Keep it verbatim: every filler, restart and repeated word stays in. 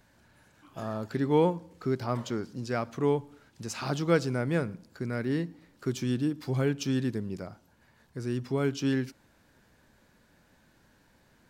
아, 그리고 그 다음 주 이제 앞으로 이제 사 주가 지나면 그날이 그 주일이 부활주일이 됩니다. 그래서 이 부활주일